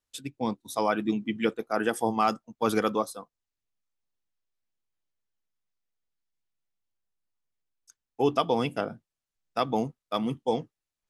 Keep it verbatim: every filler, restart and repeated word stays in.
de quanto o salário de um bibliotecário já formado com pós-graduação? Pô, tá bom, hein, cara? Tá bom, tá muito bom.